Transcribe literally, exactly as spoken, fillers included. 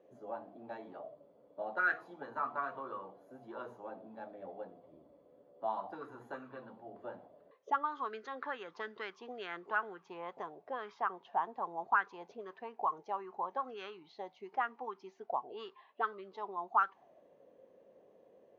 四十万应该有哦，大概基本上大概都有十几二十万，应该没有问题哦。这个是深耕的部分。相关所民政课也针对今年端午节等各项传统文化节庆的推广教育活动，也与社区干部集思广益，让民众文化